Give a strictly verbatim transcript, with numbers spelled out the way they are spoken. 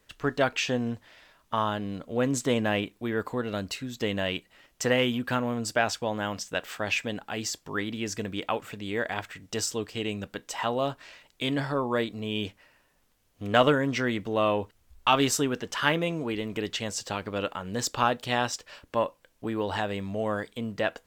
production on Wednesday night. We recorded on Tuesday night. Today, UConn women's basketball announced that freshman Ice Brady is going to be out for the year after dislocating the patella in her right knee. Another injury blow. Obviously, with the timing, we didn't get a chance to talk about it on this podcast, but we will have a more in-depth